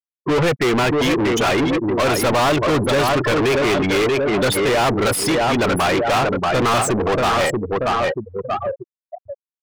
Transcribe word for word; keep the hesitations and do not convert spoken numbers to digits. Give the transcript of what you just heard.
کوہ تیما کی اونچائی اور سوال کو جذب کرنے کے لیے دستیاب رسی کی لمبائی کا تناسب ہوتا ہے